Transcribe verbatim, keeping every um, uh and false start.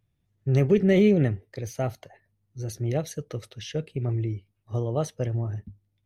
— Не будь наївним, Кресафте, — засміявся товстощокий Мамлій, голова з Перемоги.